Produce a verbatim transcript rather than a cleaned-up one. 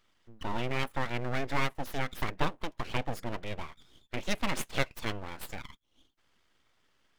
going after and redraft this year, because I don't think the hype is going to be that. And he finished top ten last year.